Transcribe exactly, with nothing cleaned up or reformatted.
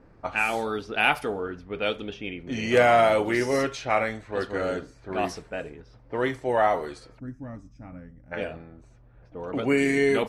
hours afterwards without the machine even. Yeah, on. we were chatting for a good three, gossip Betty's. three, four hours. Three, four hours of chatting. And yeah. we no